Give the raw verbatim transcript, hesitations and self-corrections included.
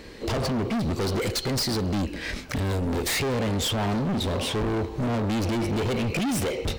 thousand rupees because the expenses of the uh, fare and so on is also, uh, these days they have increased that.